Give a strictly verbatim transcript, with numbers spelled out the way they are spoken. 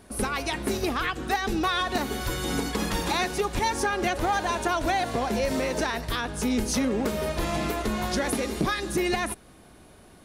Society have them mad. Education, they throw that away for image and attitude. Dressing pantyless.